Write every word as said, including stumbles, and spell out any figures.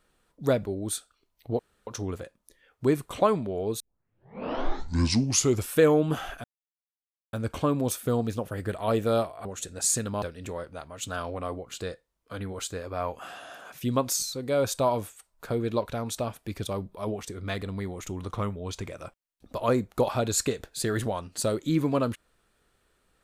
Rebels, watch all of it. With Clone Wars, there's also the film, and the Clone Wars film is not very good either. I watched it in the cinema. I don't enjoy it that much now. When I watched it, I only watched it about a few months ago, start of COVID lockdown stuff, because I, I watched it with Megan and we watched all of the Clone Wars together. But I got her to skip Series one, so even when I'm